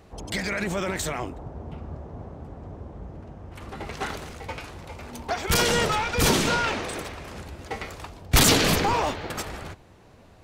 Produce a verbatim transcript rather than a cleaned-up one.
Get ready for the next round.